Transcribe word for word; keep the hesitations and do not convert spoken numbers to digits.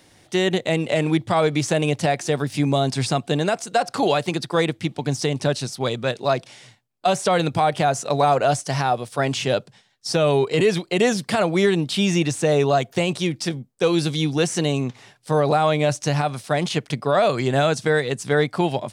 and and we'd probably be sending a text every few months or something. And that's that's cool. I think it's great if people can stay in touch this way. But like us starting the podcast allowed us to have a friendship. So it is it is kind of weird and cheesy to say like thank you to those of you listening for allowing us to have a friendship to grow. You know, it's very it's very cool.